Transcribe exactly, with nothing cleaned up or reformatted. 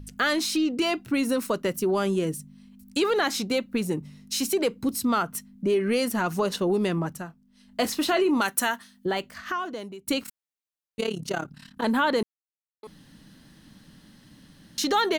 and she dey prison for thirty-one years. Even as she dey prison, she still dey put mouth, dey raise her voice for women matter, especially matter like how dem dey take wear hijab and how dem. She don dey